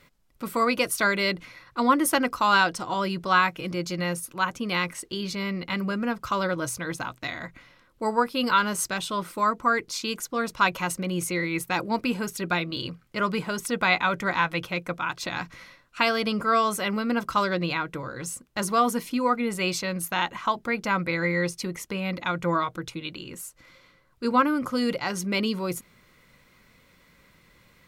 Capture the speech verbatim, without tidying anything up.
Before we get started, I want to send a call out to all you Black, Indigenous, Latinx, Asian, and women of color listeners out there. We're working on a special four-part She Explores podcast miniseries that won't be hosted by me. It'll be hosted by outdoor advocate Gabacha, highlighting girls and women of color in the outdoors, as well as a few organizations that help break down barriers to expand outdoor opportunities. We want to include as many voices